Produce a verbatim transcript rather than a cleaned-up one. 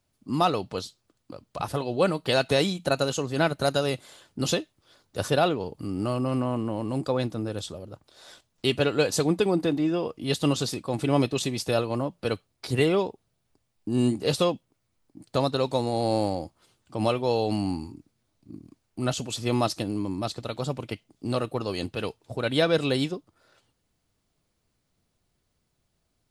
malo, pues haz algo bueno, quédate ahí, trata de solucionar, trata de, no sé, de hacer algo. No, no, no, no, nunca voy a entender eso, la verdad. Y, pero lo- según tengo entendido, y esto no sé si, confírmame tú si viste algo o no, pero creo, mm, esto tómatelo como, como algo, mm, una suposición más que, más que otra cosa, porque no recuerdo bien, pero juraría haber leído